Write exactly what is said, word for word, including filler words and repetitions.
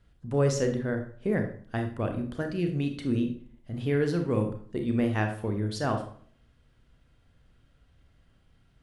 The boy said to her, "Here, I have brought you plenty of meat to eat, and here is a robe that you may have for yourself."